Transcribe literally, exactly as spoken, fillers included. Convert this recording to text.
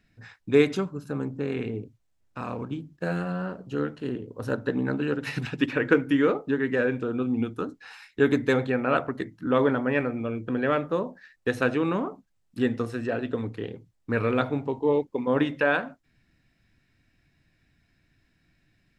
De hecho, justamente ahorita, yo creo que, o sea, terminando yo creo que de platicar contigo, yo creo que ya dentro de unos minutos, yo creo que tengo que ir a nadar porque lo hago en la mañana, normalmente me levanto, desayuno y entonces ya así como que me relajo un poco como ahorita.